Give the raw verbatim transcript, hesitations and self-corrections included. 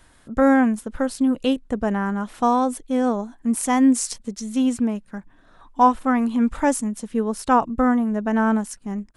Burns, the person who ate the banana, falls ill and sends to the disease maker, offering him presents if he will stop burning the banana skin.